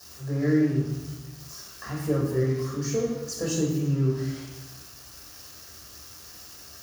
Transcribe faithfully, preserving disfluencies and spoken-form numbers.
very, I feel very crucial, especially if you